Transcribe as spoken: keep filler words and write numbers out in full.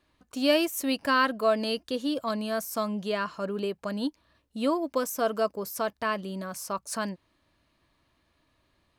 प्रत्यय स्वीकार गर्ने केही अन्य संज्ञाहरूले पनि यो उपसर्गको सट्टा लिन सक्छन्।